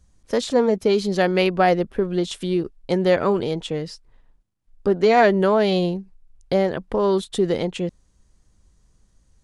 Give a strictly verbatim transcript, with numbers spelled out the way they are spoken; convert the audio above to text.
Such limitations are made by the privileged few in their own interest, but they are annoying and opposed to the interest